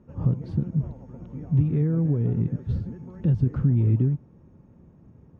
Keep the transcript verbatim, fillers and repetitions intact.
Hudson, the airwaves as a creative